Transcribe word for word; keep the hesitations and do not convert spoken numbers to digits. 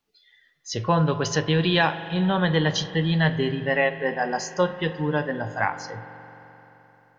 Secondo questa teoria, il nome della cittadina deriverebbe dalla storpiatura della frase.